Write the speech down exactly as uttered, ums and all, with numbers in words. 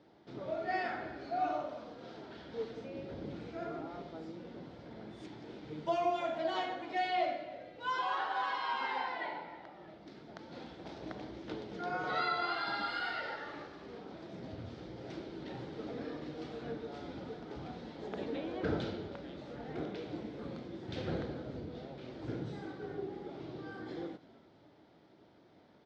Forward, the Ninth Brigade! Forward!